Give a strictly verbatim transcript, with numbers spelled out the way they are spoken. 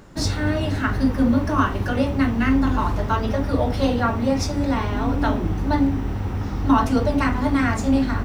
ใช่ค่ะคือคือเมื่อก่อนก็เรียกนางนั่นตลอดแต่ตอนนี้ก็คือโอเคยอมเรียกชื่อแล้วแต่มันหมอถือว่าเป็นการพัฒนาใช่ไหมคะ